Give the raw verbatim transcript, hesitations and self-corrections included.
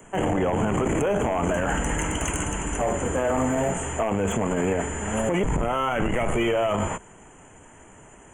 wheel and put this on there. I'll put that on there? On this one there, yeah. All right, we got the... Uh,